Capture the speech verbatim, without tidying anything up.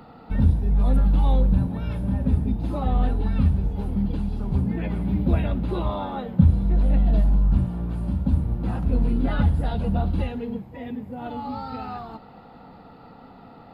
On a hold, gone. When I'm gone. How can we not talk about family when family's all that we got?